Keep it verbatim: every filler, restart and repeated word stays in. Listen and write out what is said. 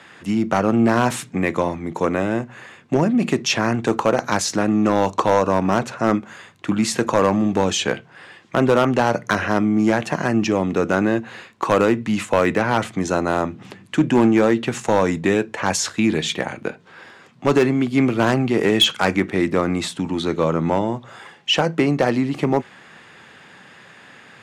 دی برای نفع نگاه میکنه، مهمه که چند تا کار اصلا ناکارآمد هم تو لیست کارامون باشه. من دارم در اهمیت انجام دادن کارهای بیفایده حرف میزنم تو دنیایی که فایده تسخیرش کرده. ما داریم میگیم رنگ عشق اگه پیدا نیست تو روزگار ما، شاید به این دلیلی که ما